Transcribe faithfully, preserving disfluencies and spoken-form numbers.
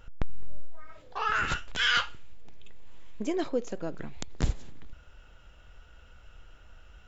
где находится гагра